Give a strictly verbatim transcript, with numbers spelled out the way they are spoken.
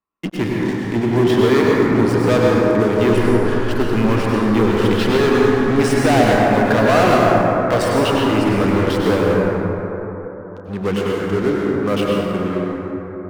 И любой человек, ну, закладывает в детство, что ты можешь делать, что человек не станет наркоманом, послушав песню Моргенштерна. Небольшой перерыв в нашем интервью.